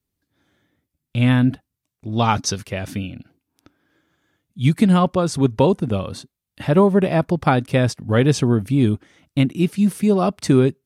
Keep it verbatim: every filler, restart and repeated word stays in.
and lots of caffeine. You can help us with both of those. Head over to Apple Podcast, write us a review, and if you feel up to it,